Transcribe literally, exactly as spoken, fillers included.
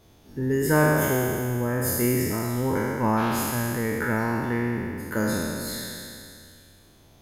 Lizard varieties are more advanced than their ground-living cousins.